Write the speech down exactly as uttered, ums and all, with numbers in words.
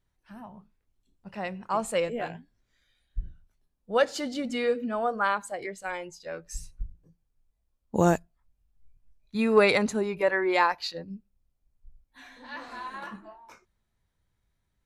How? Okay, I'll say it yeah. then. What should you do if no one laughs at your science jokes? What? You wait until you get a reaction.